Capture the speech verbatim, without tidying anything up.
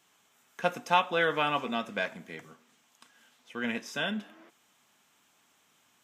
Cut the top layer of vinyl but not the backing paper. So we're going to hit send.